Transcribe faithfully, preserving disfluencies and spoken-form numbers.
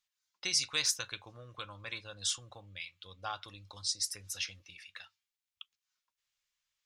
Tesi questa che comunque non merita nessun commento dato l'inconsistenza scientifica.